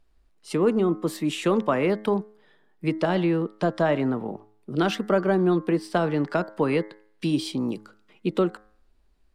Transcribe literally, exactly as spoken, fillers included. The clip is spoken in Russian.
Сегодня он посвящен поэту Виталию Татаринову. В нашей программе он представлен как поэт-песенник. И только